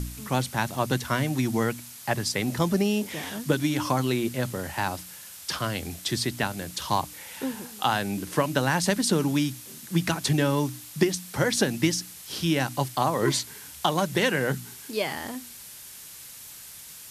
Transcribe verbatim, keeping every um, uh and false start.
cross paths all the time. We work at the same company, yeah. but we hardly ever have time to sit down and talk. Mm-hmm. And from the last episode, we we got to know this person, this here of ours, a lot better. Yeah.